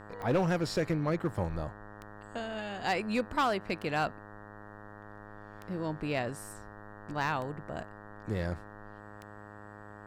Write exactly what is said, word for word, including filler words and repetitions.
I don't have a second microphone, though. Uh, I, you'll probably pick it up. It won't be as loud, but... Yeah.